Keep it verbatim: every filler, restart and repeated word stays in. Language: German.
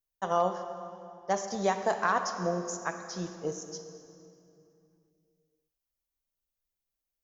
darauf, dass die Jacke atmungsaktiv ist.